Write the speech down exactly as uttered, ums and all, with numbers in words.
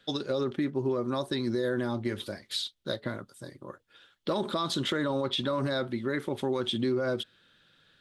the other people who have nothing there now give thanks, that kind of a thing. Or don't concentrate on what you don't have. Be grateful for what you do have.